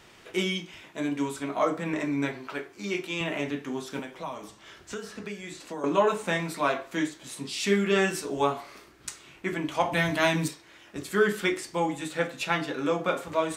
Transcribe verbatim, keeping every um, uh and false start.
E and the door's going to open, and then they can click E again and the door's going to close. So this could be used for a lot of things like first person shooters or even top down games. It's very flexible, you just have to change it a little bit for those